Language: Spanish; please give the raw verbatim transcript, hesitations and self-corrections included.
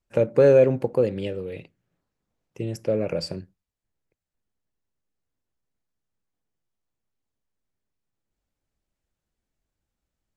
Hasta puede dar un poco de miedo, güey. Tienes toda la razón.